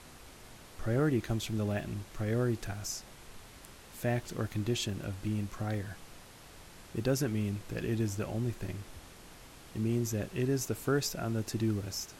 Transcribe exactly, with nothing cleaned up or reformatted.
Priority comes from the Latin prioritas, fact or condition of being prior. It doesn't mean that it is the only thing. It means that it is the first on the to-do list.